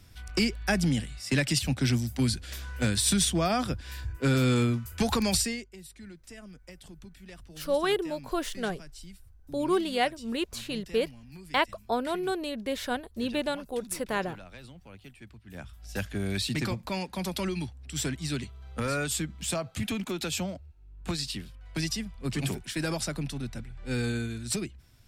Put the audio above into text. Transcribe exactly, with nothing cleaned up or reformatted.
et admirer? C'est la question que je vous pose euh, ce soir. Euh, pour commencer, est-ce que le terme être populaire pour vous est un terme péjoratif? পুরুলিয়ার মৃৎশিল্পের এক অনন্য নির্দেশন নিবেদন করছে তারা। La raison pour laquelle tu es populaire. C'est-à-dire que si Mais quand, quand, quand t'entends le mot tout seul, isolé, euh, c'est, ça a plutôt une connotation positive. Positive? Ok. On fait, je fais d'abord ça comme tour de table. Euh, Zoé.